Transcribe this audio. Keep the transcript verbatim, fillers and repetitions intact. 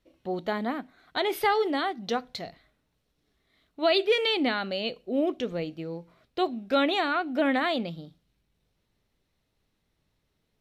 પોતાના અને સૌના ડૉક્ટર. વૈદ્યને નામે ઊંટ વૈદ્યો તો ગણ્યા ગણાય નહીં.